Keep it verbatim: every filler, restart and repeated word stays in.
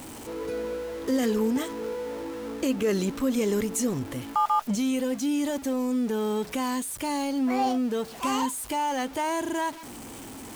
la luna e Gallipoli all'orizzonte. Giro, giro tondo, casca il mondo, casca la terra